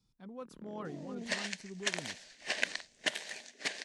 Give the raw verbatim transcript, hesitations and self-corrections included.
And what's more, he wanted to run into the wilderness.